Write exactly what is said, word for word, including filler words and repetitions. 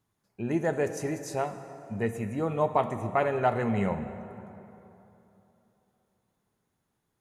líder de Syriza, decidió no participar en la reunión.